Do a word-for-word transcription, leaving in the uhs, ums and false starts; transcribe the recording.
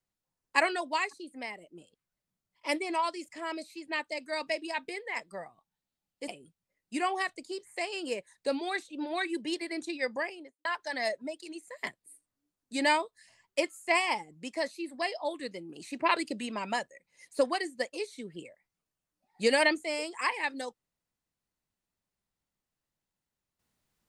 I don't know why she's mad at me. And then all these comments, she's not that girl. Baby, I've been that girl. Hey, you don't have to keep saying it. The more she, more you beat it into your brain, it's not going to make any sense. You know, it's sad because she's way older than me. She probably could be my mother. So what is the issue here? You know what I'm saying? I have no